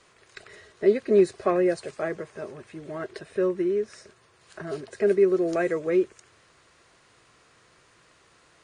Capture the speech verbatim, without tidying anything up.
Now you can use polyester fiberfill if you want to fill these. Um, it's going to be a little lighter weight.